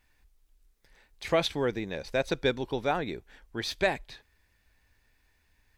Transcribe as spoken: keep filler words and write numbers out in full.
Trustworthiness, that's a biblical value. Respect.